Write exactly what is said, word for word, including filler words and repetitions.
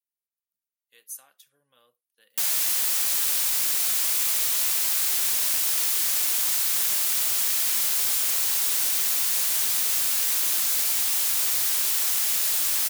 It sought to promote the